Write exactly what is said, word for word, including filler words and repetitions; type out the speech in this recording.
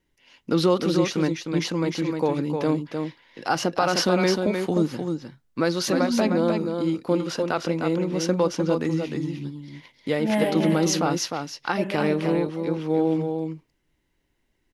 Nos outros, outros instrumentos, instrumentos, instrumentos, instrumentos de corda, de corda. Então, então a separação, a separação é, meio é meio confusa. confusa. Mas você, Mas vai, você pegando, vai pegando, e quando e você está aprendendo, aprendendo, você bota uns adesivinhos. E aí fica é, tudo mais fácil. fácil. Ai, cara, eu vou... Eu vou, eu vou...